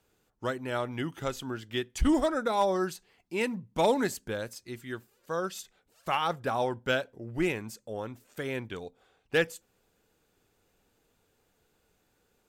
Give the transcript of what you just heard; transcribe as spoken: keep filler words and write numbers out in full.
Right now, new customers get two hundred dollars in bonus bets if your first five dollar bet wins on FanDuel. That's